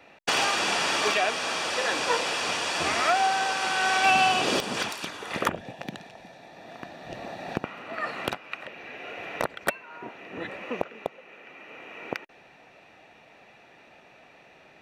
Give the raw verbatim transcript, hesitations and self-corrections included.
وكم؟ كم؟